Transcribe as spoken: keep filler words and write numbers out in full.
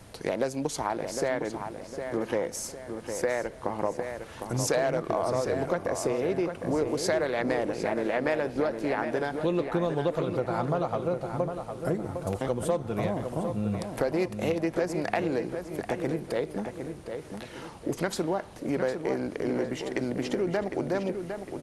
يعني لازم نبص على سعر الغاز، سعر الكهرباء، سعر الاراضي، المكونات الاساسيه وسعر العماله. يعني العماله دلوقتي عندنا كل القيمه المضافه اللي بتتحملها حضرتك برضه. ايوه كمصدر يعني. فدي هي دي لازم نقلل في التكاليف بتاعتنا، وفي نفس الوقت يبقى اللي بيشتري قدامك قدامه